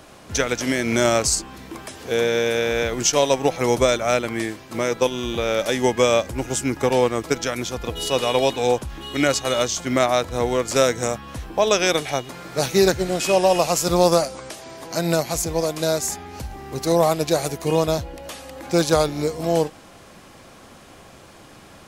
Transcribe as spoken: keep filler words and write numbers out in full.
رجع لجميع الناس، وإن شاء الله بروح الوباء العالمي، ما يضل أي وباء، نخلص من كورونا وترجع النشاط الاقتصادي على وضعه والناس على اجتماعاتها وارزاقها، والله غير الحال. بحكي لك إنه إن شاء الله الله يحسن الوضع عنا ويحسن وضع الناس وتروح عن جائحة الكورونا وترجع الأمور